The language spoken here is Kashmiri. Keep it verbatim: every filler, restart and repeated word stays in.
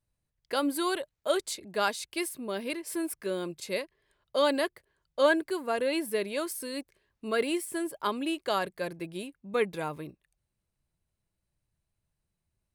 کمزور أچھ گاشہِ کِس مٲہِر سٕنٛز کٲم چھےٚ عٲنکہٕ عٲنکہٕ ورٲے ذٔریعو سۭتۍ مریض سٕنٛز عملی کارکردٕگی بٔڈراوٕنۍ۔